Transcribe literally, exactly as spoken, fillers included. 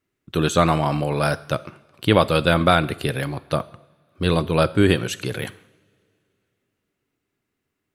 tuli sanomaan mulle, että kiva toi teidän bändikirja, mutta milloin tulee pyhimyskirja?